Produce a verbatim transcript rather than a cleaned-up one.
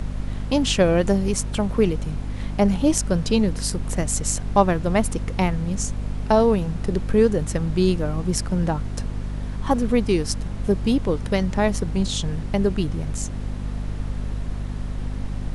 ensured his tranquility and his continued successes over domestic enemies, owing to the prudence and vigor of his conduct, had reduced the people to entire submission and obedience.